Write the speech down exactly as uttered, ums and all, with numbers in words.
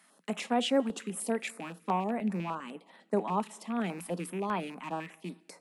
a treasure which we search for far and wide, though oft times it is lying at our feet.